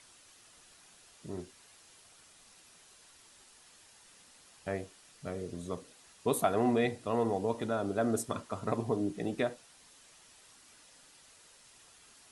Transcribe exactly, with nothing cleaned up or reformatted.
مم. ايوه، ايوه بالظبط. بص على العموم ايه، طالما الموضوع كده ملمس مع الكهرباء والميكانيكا.